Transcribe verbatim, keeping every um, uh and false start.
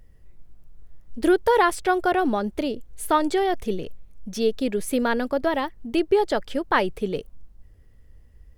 ଧୃତରାଷ୍ଟ୍ରଙ୍କର ମନ୍ତ୍ରୀ ସଞ୍ଜୟ ଥିଲେ, ଯିଏକି ଋଷିମାନଙ୍କ ଦ୍ୱାରା ଦିବ୍ୟଚକ୍ଷୁ ପାଇଥିଲେ ।